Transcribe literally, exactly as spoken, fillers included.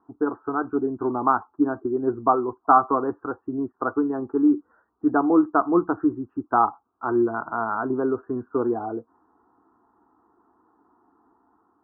un personaggio dentro una macchina che viene sballottato a destra e a sinistra, quindi anche lì ti dà molta, molta fisicità al, a, a livello sensoriale.